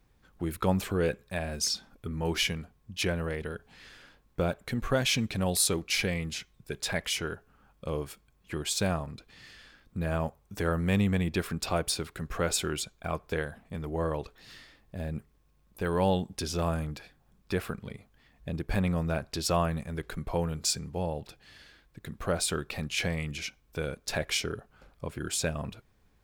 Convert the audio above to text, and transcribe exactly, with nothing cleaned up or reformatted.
We've gone through it as a motion generator, but compression can also change the texture of your sound. Now, there are many, many different types of compressors out there in the world, and they're all designed differently. And depending on that design and the components involved, the compressor can change the texture of your sound.